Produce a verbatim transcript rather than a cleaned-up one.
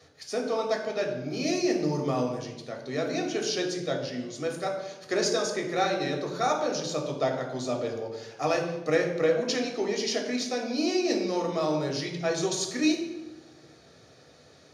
Chcem to len tak povedať, nie je normálne žiť takto. Ja viem, že všetci tak žijú. Sme v, v kresťanskej krajine. Ja to chápem, že sa to tak ako zabehlo. Ale pre, pre učeníkov Ježiša Krista nie je normálne žiť aj zo skry.